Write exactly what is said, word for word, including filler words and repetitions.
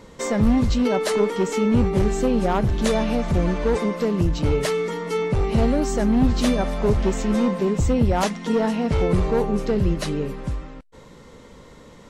समीर जी, आपको किसी ने दिल से याद किया है, फोन को उठा लीजिए। हेलो समीर जी, आपको किसी ने दिल से याद किया है, फोन को उठा लीजिए।